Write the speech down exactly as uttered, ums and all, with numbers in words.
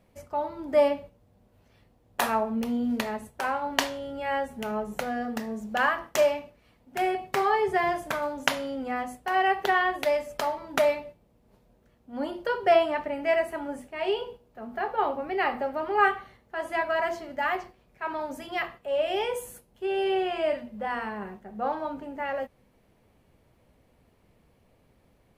esconder. Palminhas, palminhas, nós vamos bater. Depois as mãozinhas para trás esconder. Muito bem, aprenderam essa música aí? Então tá bom, combinado. Então vamos lá fazer agora a atividade com a mãozinha esquerda, tá bom? Vamos pintar ela.